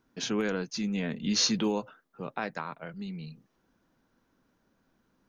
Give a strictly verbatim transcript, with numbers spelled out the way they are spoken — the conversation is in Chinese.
也是为了纪念伊西多和艾达而命名。